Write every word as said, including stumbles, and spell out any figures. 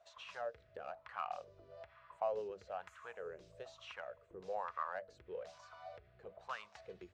fistshark dot com. Follow us on Twitter at fistshark for more of our exploits. Complaints can be